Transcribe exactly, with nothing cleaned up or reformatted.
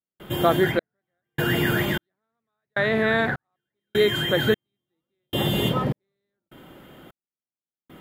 काफ़ी आए हैं एक स्पेशल